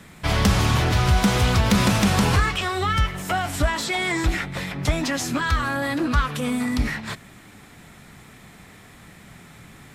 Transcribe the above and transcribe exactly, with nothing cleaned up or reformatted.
Black and white for flashing, danger smiling, mocking.